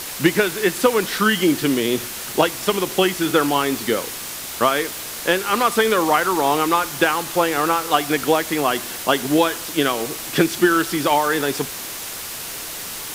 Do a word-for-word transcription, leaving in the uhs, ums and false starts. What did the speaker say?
because it's so intriguing to me, like some of the places their minds go, right? And I'm not saying they're right or wrong. I'm not downplaying. I'm not like neglecting like like what, you know, conspiracies are or anything. So